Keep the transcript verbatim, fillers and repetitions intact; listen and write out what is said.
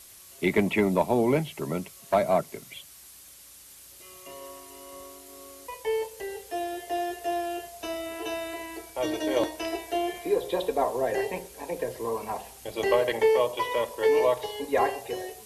He can tune the whole instrument by octaves. How's it feel? Feels just about right. I think I think that's low enough. Is the biting felt just after it flux? Yeah, I can feel it.